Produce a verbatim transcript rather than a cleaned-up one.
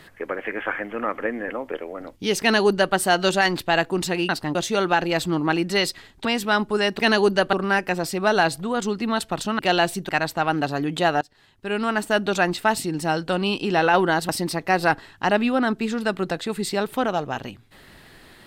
que parece que esa gente no aprende, ¿no? Però bueno. I és que han hagut de passar dos anys per aconseguir que la situació al barri es normalitzés. Només van poder que han hagut de tornar a casa seva les dues últimes persones que la situació encara estaven desallotjades. Però no han estat dos anys fàcils. El Toni i la Laura es va sense casa. Ara viuen en pisos de protecció oficial fora del barri.